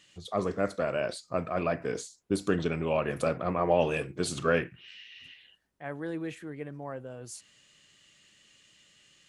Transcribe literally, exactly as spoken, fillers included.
I was like, that's badass. I, I like this. This brings in a new audience. I, I'm, I'm all in. This is great. I really wish we were getting more of those.